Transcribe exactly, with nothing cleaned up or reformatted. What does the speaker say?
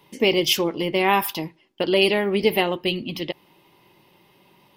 anticipated shortly thereafter, but later redeveloping into